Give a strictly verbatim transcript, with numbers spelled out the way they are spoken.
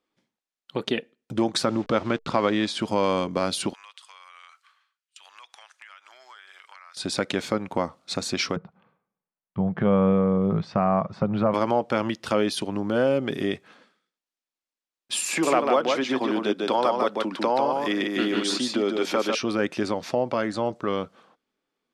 Ok. Donc, ça nous permet de travailler sur, euh, bah, sur, notre, euh, sur nos contenus à nous. Et voilà, c'est ça qui est fun, quoi. Ça, c'est chouette. Donc, euh, ça, ça nous a vraiment permis de travailler sur nous-mêmes et sur, sur la, la boîte, boîte, je vais dire, au lieu d'être dans, dans la boîte tout le temps, et, et, et aussi de, de faire des choses avec les enfants, par exemple.